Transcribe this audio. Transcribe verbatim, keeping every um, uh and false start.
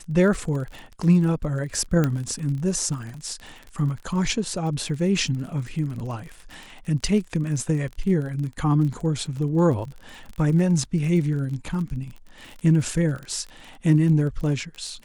therefore glean up our experiments in this science from a cautious observation of human life, and take them as they appear in the common course of the world, by men's behavior in company, in affairs, and in their pleasures.